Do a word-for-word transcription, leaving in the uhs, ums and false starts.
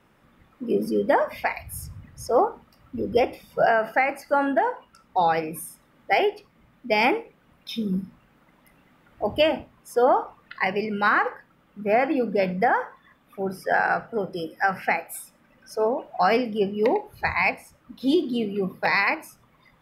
gives you the fats. So you get uh, fats from the oils, right? Then ghee. Okay, so I will mark where you get the foods, uh, protein, uh, fats. So oil give you fats, ghee give you fats,